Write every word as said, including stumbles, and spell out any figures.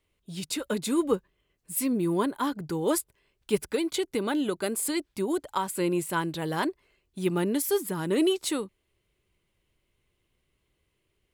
یہ چھ عجوبہ ز میون اکھ دوست کتھ کٔنۍ چھ تمن لوٗکن سۭتۍ تیوٗت آسانی سان رلان یمن نہٕ سہ زانٲنی چھ۔